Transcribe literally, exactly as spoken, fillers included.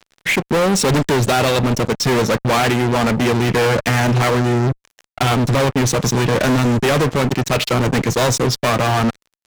role. So I think there's that element of it too, is like, why do you want to be a leader and how are you um, developing yourself as a leader? And then the other point that you touched on, I think, is also spot on,